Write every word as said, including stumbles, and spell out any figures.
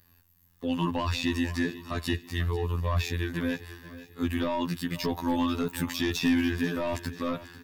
onur bahşedildi, hak ettiği bir onur bahşedildi ve ödülü aldı ki birçok romanı da Türkçe'ye çevrildi. Rahatlıkla